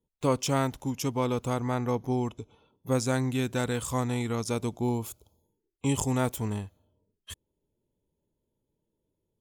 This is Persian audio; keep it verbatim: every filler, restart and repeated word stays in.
تا چند کوچه بالاتر من را برد و زنگ در خانه ای را زد و گفت این خونتونه.